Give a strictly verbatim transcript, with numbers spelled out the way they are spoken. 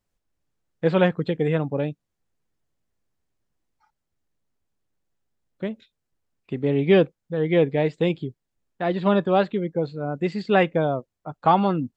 Eso les escuché que dijeron por ahí. Okay. Okay, very good. Very good, guys. Thank you. I just wanted to ask you because uh, this is like a, a common